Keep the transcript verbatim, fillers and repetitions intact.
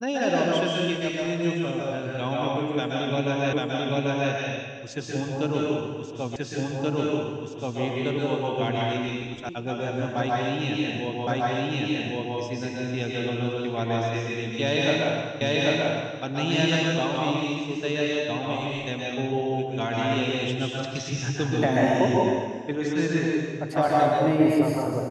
नहीं यार, ऑप्शन ये है अपने जो फ गाँव में कोई फैमिली वाला है फैमिली वाला है, उसे फ़ोन करो, उसका उसे फ़ोन करो, उसका वेट करो और वो गाड़ी देंगे कुछ अगर घर में बाइक नहीं है, वो बाइक नहीं है, वो किसी न किसी अगल-बगल के वाले से लेके आएगा के आएगा और नहीं आएगा तो गाँव में यही होता है यार, गाँव में एक टेम्पो, एक गाड़ी या कुछ ना कुछ किसी का तो मिलता है। टेम्पो फिर उससे अच्छा, आपने ये सब